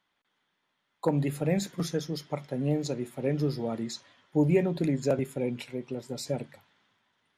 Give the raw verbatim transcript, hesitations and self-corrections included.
Com diferents processos pertanyents a diferents usuaris podien utilitzar diferents regles de cerca.